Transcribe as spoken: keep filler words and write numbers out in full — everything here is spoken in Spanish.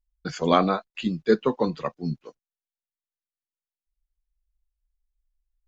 venezolana Quinteto Contrapunto.